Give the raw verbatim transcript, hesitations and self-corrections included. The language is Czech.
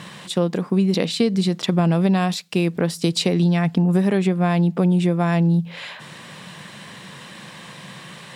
začalo trochu víc řešit, že třeba novinářky prostě čelí nějakému vyhrožování, ponižování.